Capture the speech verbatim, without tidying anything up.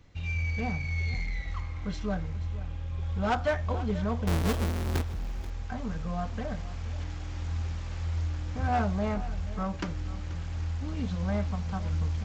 Yeah. Which level? Go out there? Oh, there's an opening gate. I'm gonna go out there. Ah, lamp broken. Who uses a lamp on top of a